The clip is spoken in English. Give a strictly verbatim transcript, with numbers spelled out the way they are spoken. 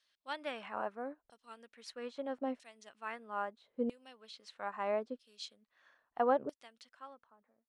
One day, however, upon the persuasion of my friends at Vine Lodge, who knew my wishes for a higher education, I went with them to call upon her.